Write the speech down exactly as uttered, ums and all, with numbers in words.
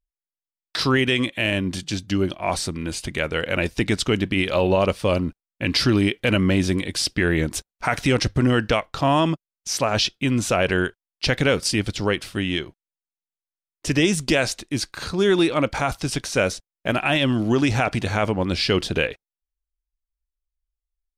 creating and just doing awesomeness together. And I think it's going to be a lot of fun and truly an amazing experience. hack the entrepreneur dot com slash insider. Check it out. See if it's right for you. Today's guest is clearly on a path to success, and I am really happy to have him on the show today.